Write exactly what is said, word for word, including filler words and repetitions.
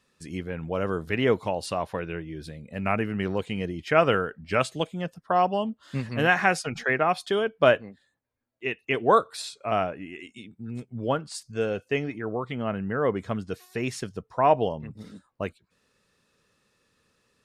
even whatever video call software they're using, and not even be looking at each other, just looking at the problem. Mm-hmm. And that has some trade-offs to it, but mm-hmm. it, it works. Uh, once the thing that you're working on in Miro becomes the face of the problem, mm-hmm. like